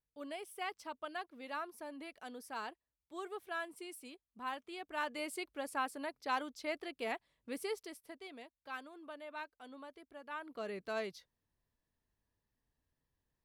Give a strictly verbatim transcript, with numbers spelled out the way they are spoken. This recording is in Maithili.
उन्नैस सए छप्पनक विराम सन्धिक अनुसार, पूर्व फ्रांसीसी भारतीय प्रादेशिक प्रशासनक चारू क्षेत्रकेँ विशिष्ट स्थितिमे कानून बनयबाक अनुमति प्रदान करैत अछि।